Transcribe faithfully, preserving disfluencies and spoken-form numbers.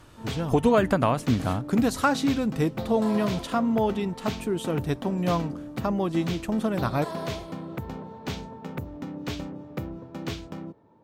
그죠? 보도가 일단 나왔습니다. 근데 사실은 대통령 참모진 차출설, 대통령 참모진이 총선에 나갈